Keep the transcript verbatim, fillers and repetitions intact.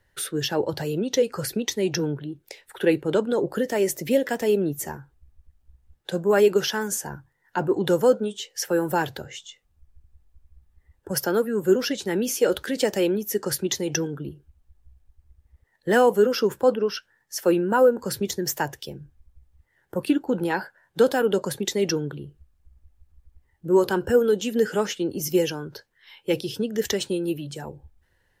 Słyszał o tajemniczej kosmicznej dżungli, w której podobno ukryta jest wielka tajemnica. To była jego szansa, aby udowodnić swoją wartość. Postanowił wyruszyć na misję odkrycia tajemnicy kosmicznej dżungli. Leo wyruszył w podróż swoim małym kosmicznym statkiem. Po kilku dniach dotarł do kosmicznej dżungli. Było tam pełno dziwnych roślin i zwierząt, jakich nigdy wcześniej nie widział.